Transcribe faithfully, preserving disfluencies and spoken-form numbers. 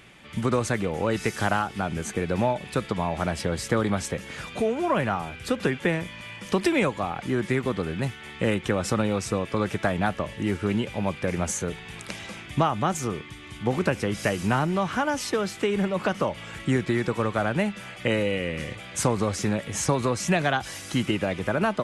ブドウ作業を終えてからなんですけれども、ちょっとまあお話をしておりまして、こうおもろいな、ちょっといっぺん撮ってみようかいうということでね、えー、今日はその様子を届けたいなというふうに思っております。まあまず僕たちは一体何の話をしているのかというというところからね、えー、想像しな、想像しながら聞いていただけたらなと